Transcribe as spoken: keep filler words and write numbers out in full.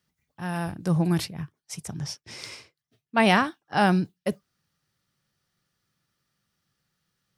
Uh, de honger, ja, is iets anders. Maar ja, um, het